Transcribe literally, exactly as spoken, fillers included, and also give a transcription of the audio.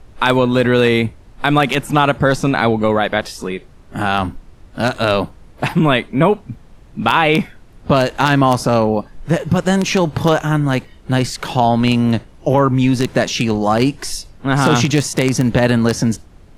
I will literally... I'm like, it's not a person. I will go right back to sleep. Um, uh-oh. I'm like, nope. Bye. But I'm also... Th but then she'll put on, like, nice calming or music that she likes. Uh-huh. So she just stays in bed and listens